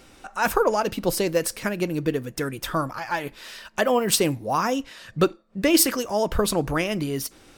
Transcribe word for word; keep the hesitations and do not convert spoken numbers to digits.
I've heard a lot of people say that's kind of getting a bit of a dirty term. I, I, I don't understand why, but basically all a personal brand is,